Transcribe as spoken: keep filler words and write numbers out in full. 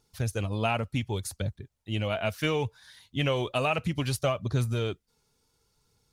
than a lot of people expected. You know, I, I feel, you know, a lot of people just thought because the